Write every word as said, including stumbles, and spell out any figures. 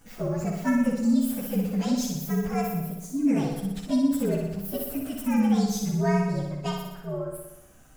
four. To fund the useless information some persons accumulate and cling to in a persistent determination worthy of a better cause.